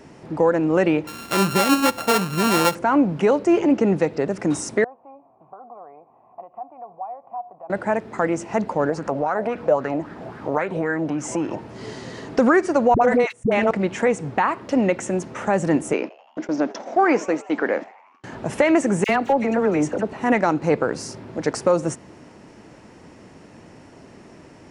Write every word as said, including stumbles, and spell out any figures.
Gordon Liddy, and Danny McCord Junior was found guilty and convicted of conspiracy, burglary, and attempting to wiretap the Democratic Party's headquarters at the Watergate building right here in D C. The roots of the Watergate scandal can be traced back to Nixon's presidency, which was notoriously secretive. A famous example being the release of the Pentagon Papers, which exposed the